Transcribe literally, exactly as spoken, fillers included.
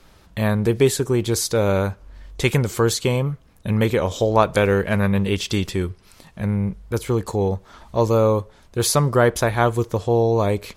And they basically just uh, taken the first game and make it a whole lot better, and then in H D too. And that's really cool. Although there's some gripes I have with the whole like